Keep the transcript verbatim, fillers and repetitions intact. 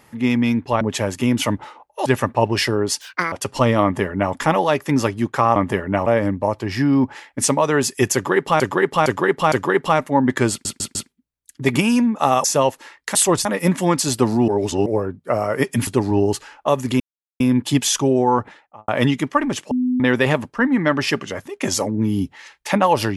gaming platform, which has games from all different publishers uh, to play on there. Now, kind of like things like Yuka on there now and Bautejou and some others, it's a great platform, a great platform, a great platform, a great platform because the game uh, itself kind of sorts kind of influences the rules or uh, influences the rules of the game. Keep score, uh, and you can pretty much play there. They have a premium membership, which I think is only ten dollars a